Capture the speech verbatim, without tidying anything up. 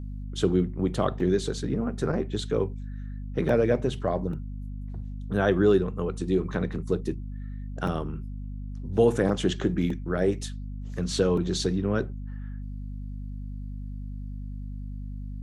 So we we talked through this. I said, you know what, tonight, just go, hey, God, I got this problem, and I really don't know what to do. I'm kind of conflicted. Um, both answers could be right. And so we just said, you know what,